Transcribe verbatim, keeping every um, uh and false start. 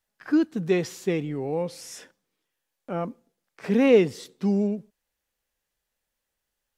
cât de serios uh, crezi tu